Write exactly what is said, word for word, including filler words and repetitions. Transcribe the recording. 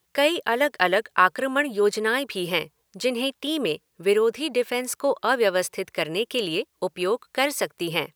कई अलग अलग आक्रमण योजनाएँ भी हैं जिन्हें टीमें विरोधी डिफेंस को अव्यवस्थित करने के लिए उपयोग कर सकती हैं।